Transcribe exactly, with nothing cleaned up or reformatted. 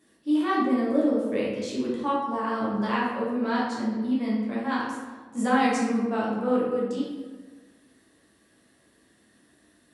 He had been a little afraid that she would talk loud, laugh overmuch, and even, perhaps, desire to move about the boat a good deal.